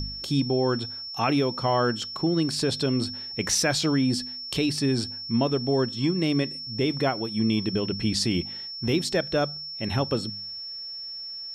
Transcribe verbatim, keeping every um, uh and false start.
keyboards, audio cards, cooling systems, accessories, cases, motherboards, you name it, they've got what you need to build a P C. They've stepped up and helped us